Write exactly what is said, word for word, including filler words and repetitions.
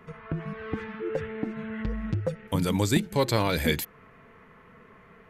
Unser Musikportal hält